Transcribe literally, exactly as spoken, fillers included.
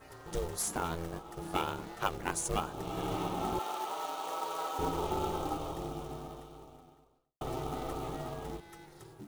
دوستان و همرسمان،